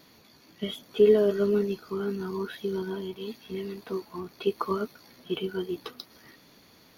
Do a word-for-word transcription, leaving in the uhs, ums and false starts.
Estilo erromanikoa nagusi bada ere, elementu gotikoak ere baditu.